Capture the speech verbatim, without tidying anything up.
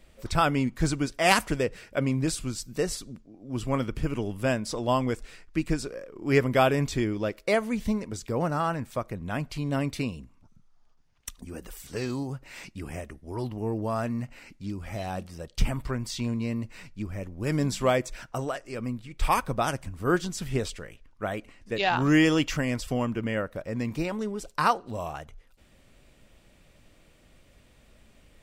the time, I mean, because it was after that. I mean, this was this was one of the pivotal events, along with, because we haven't got into like everything that was going on in fucking nineteen nineteen. You had the flu, you had World War One, you had the Temperance Union, you had women's rights. I mean, you talk about a convergence of history, right? That yeah. really transformed America. And then gambling was outlawed.